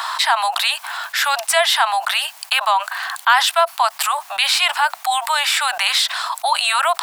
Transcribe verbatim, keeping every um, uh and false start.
সামগ্রী, সজ্জার সামগ্রী এবং আসবাবপত্র বেশিরভাগ পূর্ব এশীয় দেশ ও ইউরোপ